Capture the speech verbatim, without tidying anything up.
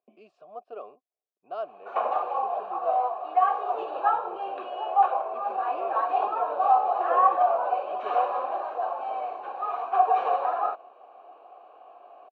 ఈ సంవత్సరం నా నెట్ సబ్స్క్రిప్షన్ మీద తగ్గిపోతుంది. ఇప్పుడు ఏ లేకుండా